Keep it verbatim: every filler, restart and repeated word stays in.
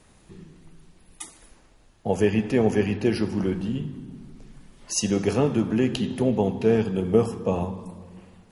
En vérité, en vérité, je vous le dis, si le grain de blé qui tombe en terre ne meurt pas,